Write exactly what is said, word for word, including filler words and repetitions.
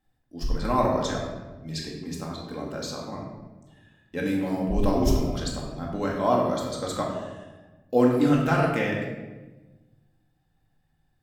uskomisen arvoisia mistä tahansa tilanteessa on. Ja niin kun puhutaan uskomuksista, mä en puhu ehkä arvoista, koska on ihan tärkeä